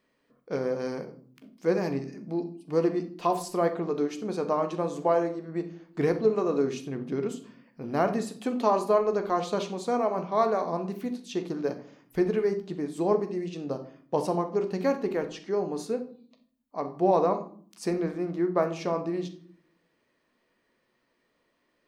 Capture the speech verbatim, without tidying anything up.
Ee, ve de hani bu böyle bir tough striker'la dövüştü. Mesela daha önceden Zubaira gibi bir grappler'la da dövüştüğünü biliyoruz. Yani neredeyse tüm tarzlarla da karşılaşmasına rağmen hala undefeated şekilde featherweight gibi zor bir division'da basamakları teker teker çıkıyor olması, abi bu adam senin dediğin gibi bence şu an division